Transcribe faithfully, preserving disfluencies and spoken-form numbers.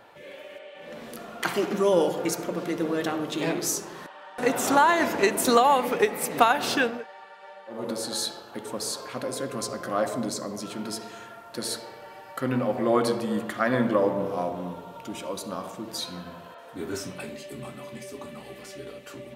I think raw is probably the word I would use. Yeah. It's life, it's love, it's passion. Aber das ist etwas, hat also etwas Ergreifendes an sich und das, das können auch Leute, die keinen Glauben haben, durchaus nachvollziehen. Wir wissen eigentlich immer noch nicht so genau, was wir da tun.